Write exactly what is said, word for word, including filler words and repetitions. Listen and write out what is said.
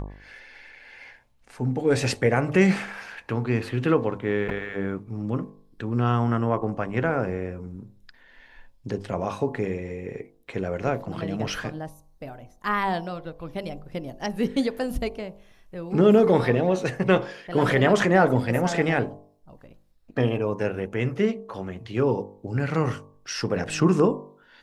Fue un poco desesperante, tengo que decírtelo, porque, bueno, tuve una, una nueva compañera de, de trabajo que, que la verdad, No me digas, congeniamos. son ge- las peores. Ah, no, no, congenian, congenian. Así, yo pensé que, de, No, no, uff, no, congeniamos, no, te la congeniamos fregaste, genial, así que congeniamos saben genial. algo. Ok. Pero de repente cometió un error súper absurdo